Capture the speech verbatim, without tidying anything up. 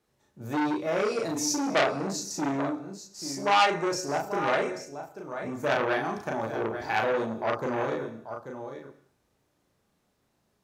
the A and C buttons to slide this left and right, left and right, move that around, kind of like a little paddle in Arkanoid.